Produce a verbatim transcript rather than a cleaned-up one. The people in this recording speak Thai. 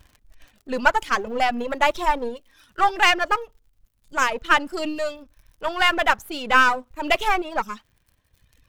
หรือมาตรฐานโรงแรมนี้มันได้แค่นี้โรงแรมเราต้องหลายพันคืนนึงโรงแรมระดับสี่ดาวทำได้แค่นี้เหรอคะ